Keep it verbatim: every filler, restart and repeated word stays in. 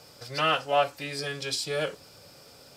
I've not locked these in just yet.